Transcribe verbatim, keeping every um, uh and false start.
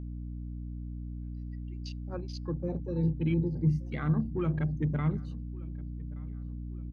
Una delle principali scoperte del periodo cristiano fu la cattedrale cittadina.